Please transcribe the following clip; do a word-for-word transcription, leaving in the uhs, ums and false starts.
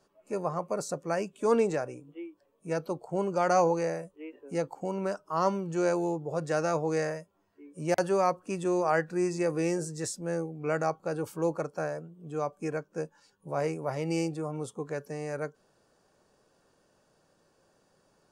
कि वहाँ पर सप्लाई क्यों नहीं जा रही। जी। या तो खून गाढ़ा हो गया है, या खून में आम जो है वो बहुत ज़्यादा हो गया है, या जो आपकी जो आर्टरीज या वेन्स जिसमें ब्लड आपका जो फ्लो करता है, जो आपकी रक्त वाहि वाहिनी जो हम उसको कहते हैं, या रक्त